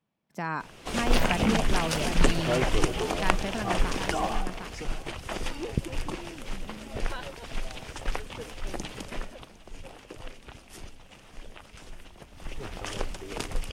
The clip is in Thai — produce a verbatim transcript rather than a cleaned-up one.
จะให้ประเทศเราเนี่ยมีการใช้พลังงานสะอาด